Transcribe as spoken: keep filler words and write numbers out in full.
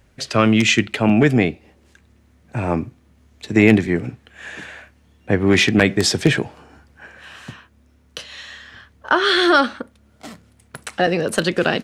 Next time you should come with me um, to the interview, and maybe we should make this official. Ah, I don't think that's such a good idea.